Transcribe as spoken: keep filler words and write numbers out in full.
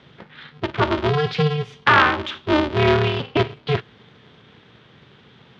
The probabilities aren't all very